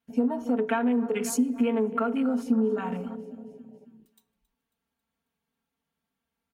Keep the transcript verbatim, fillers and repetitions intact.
Las relaciones cercanas entre sí tienen códigos similares.